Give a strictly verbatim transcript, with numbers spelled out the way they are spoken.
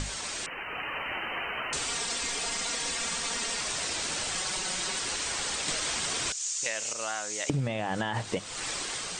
Qué rabia. Y me ganaste.